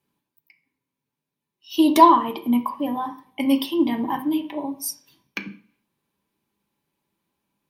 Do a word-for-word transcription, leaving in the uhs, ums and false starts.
He died in Aquila in the Kingdom of Naples.